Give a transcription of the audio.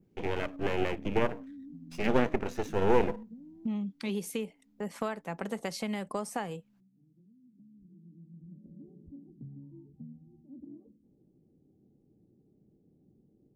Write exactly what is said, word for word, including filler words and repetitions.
la, la, el alquiler, sino con este proceso de duelo. Mm, y sí, es fuerte. Aparte está lleno de cosas y...